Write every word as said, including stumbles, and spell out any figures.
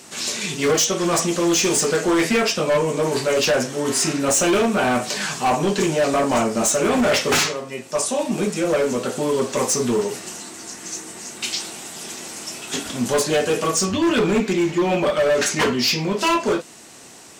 И вот чтобы у нас не получился такой эффект, что наружная часть будет сильно соленая, а внутренняя нормально соленая, чтобы выровнять посол, мы делаем вот такую вот процедуру. После этой процедуры мы перейдем к следующему этапу.